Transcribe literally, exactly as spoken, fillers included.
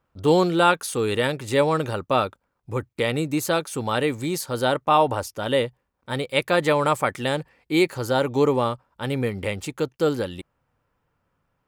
दोन लाख सोयऱ्यांक जेवण घालपाक भट्ट्यांनी दिसाक सुमारे वीस हजार पाव भाजताले आनी एका जेवणा फाटल्यान एक हजार गोरवां आनी मेंढ्यांची कत्तल जाल्ली.